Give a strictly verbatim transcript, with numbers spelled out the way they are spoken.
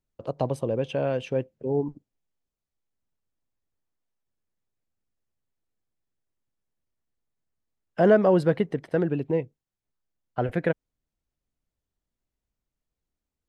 هتقطع بصل يا باشا، شويه توم. قلم او سباكيتي بتتعمل بالاثنين على فكره.